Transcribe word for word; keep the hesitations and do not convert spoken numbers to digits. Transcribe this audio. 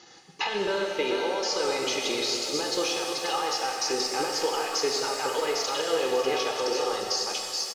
Penn Murphy also introduced metal shaft guide axes and metal axes that replaced earlier wooden shaft designs.